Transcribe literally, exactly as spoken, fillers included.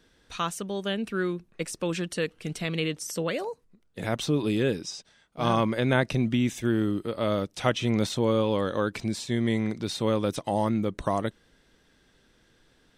possible then through exposure to contaminated soil? It absolutely is. Um, and that can be through uh, touching the soil or, or consuming the soil that's on the product.